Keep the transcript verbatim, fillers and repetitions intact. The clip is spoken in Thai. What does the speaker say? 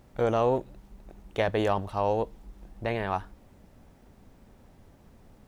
เออแล้วแกไปยอมเขาได้ไงวะ